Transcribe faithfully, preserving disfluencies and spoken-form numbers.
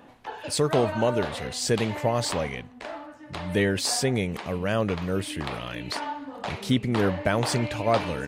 A circle of mothers are sitting cross-legged. They're singing a round of nursery rhymes and keeping their bouncing toddler